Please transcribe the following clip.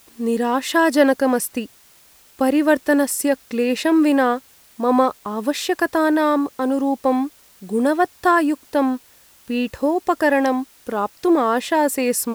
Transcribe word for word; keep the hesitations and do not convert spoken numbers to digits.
निराशाजनकम् अस्ति, परिवर्तनस्य क्लेशं विना मम आवश्यकतानाम् अनुरूपं गुणवत्तायुक्तं पीठोपकरणं प्राप्तुम् आशासे स्म।